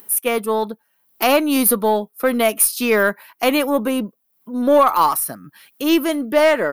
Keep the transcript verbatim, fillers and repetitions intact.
scheduled and usable for next year, and it will be more awesome, even better.